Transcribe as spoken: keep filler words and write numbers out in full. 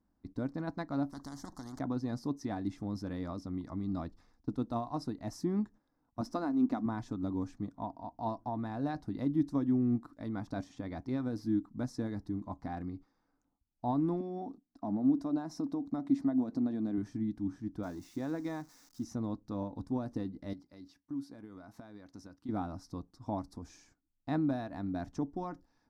történetnek, alapvetően sokkal inkább az ilyen szociális vonzereje az, ami, ami nagy. Tehát ott az, hogy eszünk, az talán inkább másodlagos a, a, a, a mellett, hogy együtt vagyunk, egymás társaságát élvezzük, beszélgetünk, akármi. Annó a mamutvadászatoknak is megvolt a nagyon erős rítus, rituális jellege, hiszen ott, a, ott volt egy, egy, egy plusz erővel felvértezett, kiválasztott harcos ember, embercsoport,